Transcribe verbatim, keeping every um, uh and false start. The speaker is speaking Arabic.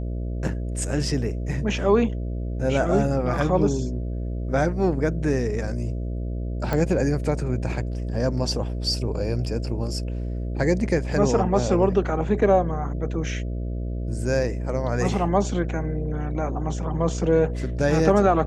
تسألش ليه؟ مش قوي. مش لا قوي انا لا بحبه. خالص. بحبه بجد يعني. الحاجات القديمة بتاعته بتضحكني، ايام مسرح مصر وايام تياترو مصر. الحاجات دي كانت حلوة مسرح والله مصر قوي. برضك على فكرة ما حبيتهوش. ازاي؟ حرام مسرح عليك. مصر كان، لا لا مسرح مصر في معتمد بداياته. على